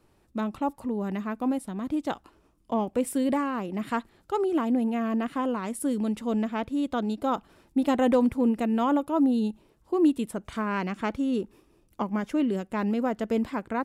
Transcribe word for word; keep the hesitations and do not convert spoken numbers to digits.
บางครอบครัวนะคะก็ไม่สามารถที่จะออกไปซื้อได้นะคะก็มีหลายหน่วยงานนะคะหลายสื่อมวลชนนะคะที่ตอนนี้ก็มีการระดมทุนกันเนาะแล้วก็มีผู้มีจิตศรัทธานะคะที่ออกมาช่วยเหลือกันไม่ว่าจะเป็นภาครัฐ